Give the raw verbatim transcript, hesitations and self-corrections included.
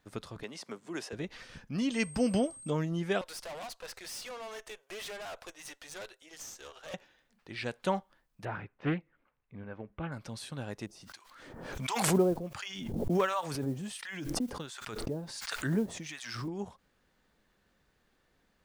votre organisme, vous le savez, ni les bonbons dans l'univers de Star Wars, parce que si on en était déjà là après des épisodes, il serait déjà temps d'arrêter, et nous n'avons pas l'intention d'arrêter de sitôt. Donc vous l'aurez compris, ou alors vous avez juste lu le titre de ce podcast, le sujet du jour,